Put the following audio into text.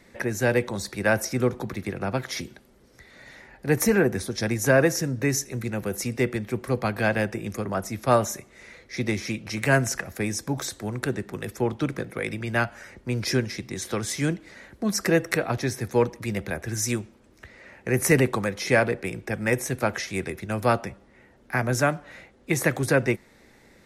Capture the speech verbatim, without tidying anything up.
crezarea conspirațiilor cu privire la vaccin. Rețelele de socializare sunt des învinovățite pentru propagarea de informații false și deși giganți ca Facebook spun că depun eforturi pentru a elimina minciuni și distorsiuni, mulți cred că acest efort vine prea târziu. Rețele comerciale pe internet se fac și ele vinovate. Amazon este acuzat de